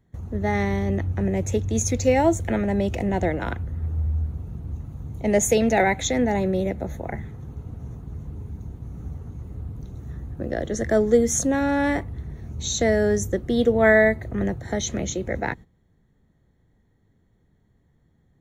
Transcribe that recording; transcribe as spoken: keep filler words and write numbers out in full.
Then I'm gonna take these two tails and I'm gonna make another knot in the same direction that I made it before. Here we go, just like a loose knot, shows the beadwork. I'm gonna push my shaper back.